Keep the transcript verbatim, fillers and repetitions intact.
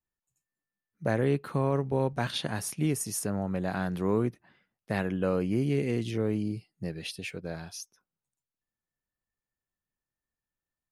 برای کار با بخش اصلی سیستم عامل اندروید در لایه اجرایی نوشته شده است.